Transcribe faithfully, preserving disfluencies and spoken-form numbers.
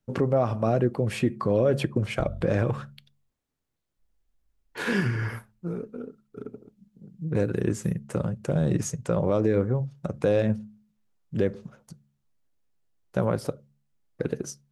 pro meu armário com chicote, com chapéu. Beleza, então. Então é isso. Então, valeu, viu? Até, de- até mais. Beleza.